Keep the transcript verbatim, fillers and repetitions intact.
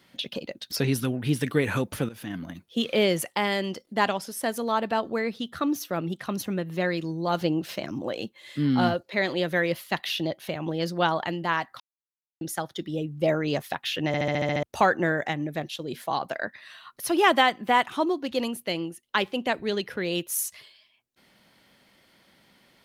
educated. So he's the he's the great hope for the family. He is, and that also says a lot about where he comes from. He comes from a very loving family, mm. uh, apparently a very affectionate family as well, and that himself to be a very affectionate partner and eventually father. So yeah, that that humble beginnings things, I think that really creates